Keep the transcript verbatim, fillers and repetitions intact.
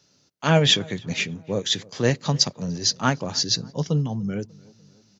Iris recognition works with clear contact lenses, eyeglasses, and other non-mirrored